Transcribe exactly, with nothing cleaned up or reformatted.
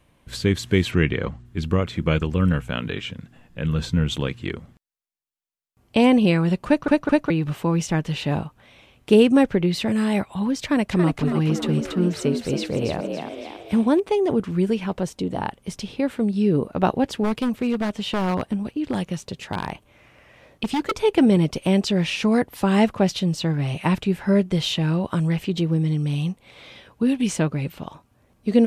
Safe Space Radio is brought to you by the Lerner Foundation and listeners like you. Anne here with a quick, quick, quick review before we start the show. Gabe, my producer, and I are always trying to come trying up to come with ways to improve Safe Space Radio. And one thing that would really help us do that is to hear from you about what's working for you about the show and what you'd like us to try. If you could take a minute to answer a short five-question survey after you've heard this show on refugee women in Maine, we would be so grateful. You can